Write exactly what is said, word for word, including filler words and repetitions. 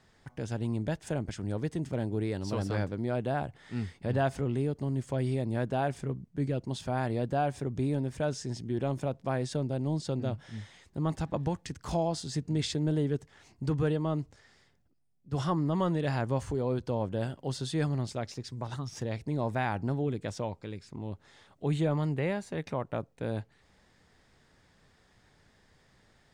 Jag hade ingen bett för den personen. Jag vet inte vad den går igenom, så vad den sant. behöver, men jag är där. Mm. Jag är där för att le åt någon i foajén. Jag är där för att bygga atmosfär. Jag är där för att be under frälsningsinbjudan, för att varje söndag är någon söndag. Mm. Mm. När man tappar bort sitt kas och sitt mission med livet, då börjar man då hamnar man i det här, vad får jag ut av det? Och så, så gör man någon slags liksom balansräkning av värden av olika saker. Liksom. Och, och gör man det så är det klart att eh,